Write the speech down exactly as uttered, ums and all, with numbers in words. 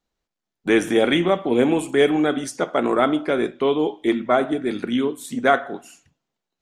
Desde arriba podemos ver una vista panorámica de todo el valle del río Cidacos.